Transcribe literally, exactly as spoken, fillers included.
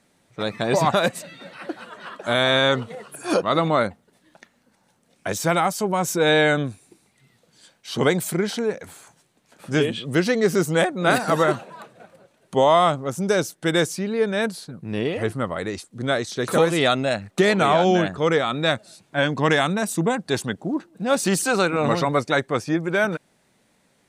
Vielleicht kann ich es ähm, warte mal. Es hat auch so was, ähm, schon ein wenig Frischel. Wisching ist es nicht, ne? Aber, boah, was sind das? Petersilie nicht? Nee. Helf mir weiter, ich bin da echt schlecht. Koriander. Genau, Koriander. Koriander. Ähm, Koriander, super, das schmeckt gut. Ja, siehst du, soll ich doch mal schauen, was gleich passiert wieder.